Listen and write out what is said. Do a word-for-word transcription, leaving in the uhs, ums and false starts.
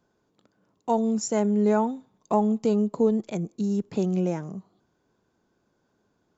Ong Sam Leong Ong Teng Koon and Ee Peng Liang